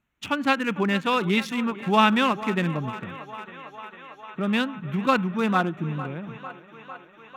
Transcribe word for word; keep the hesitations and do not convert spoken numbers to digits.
천사들을 보내서 예수님을 구하면 어떻게 되는 겁니까? 그러면 누가 누구의 말을 듣는 거예요?